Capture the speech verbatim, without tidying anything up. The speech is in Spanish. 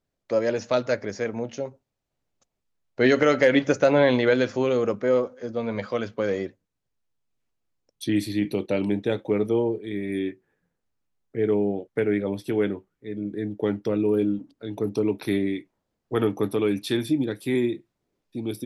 todavía les falta crecer mucho. Pero yo creo que ahorita estando en el nivel del fútbol europeo es donde mejor les puede ir. Sí, sí, sí, totalmente de acuerdo. eh, pero, pero digamos que bueno, en, en cuanto a lo del, en cuanto a lo que, bueno, en cuanto a lo del Chelsea, mira que si no estoy